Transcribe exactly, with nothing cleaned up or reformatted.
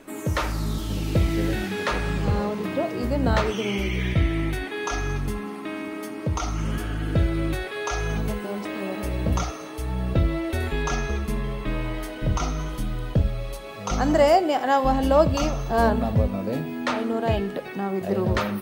ಒಂದಿದ್ರು ಇದು ನಾವಿದ್ರು ಅಂದ್ರೆ ನಾವು ಅಲ್ಲೋಗಿ ಐನೂರ ಎಂಟು ನಾವಿದ್ರು